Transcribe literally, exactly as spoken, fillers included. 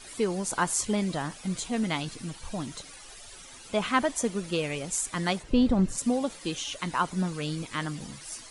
fills are slender and terminate in a point. Their habits are gregarious, and they feed on smaller fish and other marine animals.